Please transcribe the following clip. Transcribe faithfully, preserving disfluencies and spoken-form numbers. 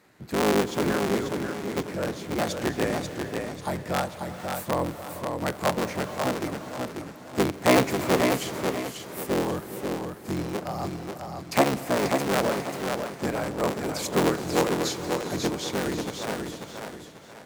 do this interview because yesterday, yesterday I got, I got from, from my publisher the pantry footage for, for the um, um, ten Fae thriller that I wrote with Stuart Woods. I did a series of series.